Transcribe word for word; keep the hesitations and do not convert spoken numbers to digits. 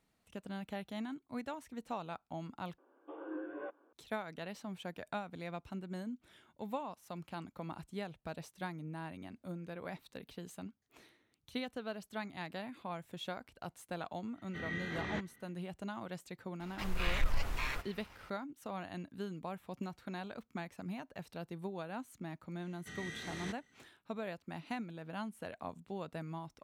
Katarina Kärkkäinen och idag ska vi tala om al- krögare som försöker överleva pandemin och vad som kan komma att hjälpa restaurangnäringen under och efter krisen. Kreativa restaurangägare har försökt att ställa om under de nya omständigheterna och restriktionerna under året. I Växjö så har en vinbar fått nationell uppmärksamhet efter att i våras med kommunens godkännande har börjat med hemleveranser av både mat